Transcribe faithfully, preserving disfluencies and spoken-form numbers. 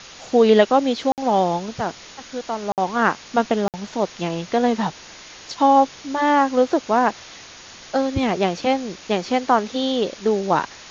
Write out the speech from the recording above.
คุยแล้วก็มีช่วงร้องแต่แต่คือตอนร้องอ่ะมันเป็นร้องสดไงก็เลยแบบชอบมากรู้สึกว่าเออเนี่ยอย่างเช่นอย่างเช่นตอนที่ดูอ่ะ